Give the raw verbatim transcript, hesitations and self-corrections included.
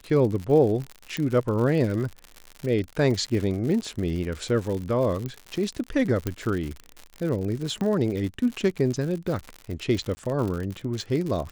killed a bull, chewed up a ram, made Thanksgiving mincemeat of several dogs, chased a pig up a tree, and only this morning ate two chickens and a duck, and chased a farmer into his hayloft.